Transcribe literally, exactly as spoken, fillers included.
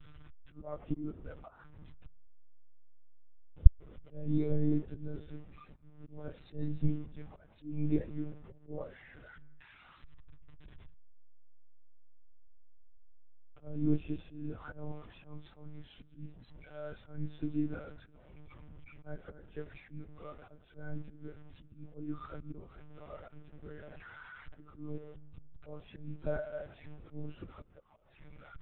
在一个日子的时候，我深信这把经典用在我身上，呃，尤其是还有像上一世纪，呃，上一世纪的这个迈克尔·杰克逊的歌，他虽然这个经历有很久很久了，这个人这个到现在听都是特别好听的。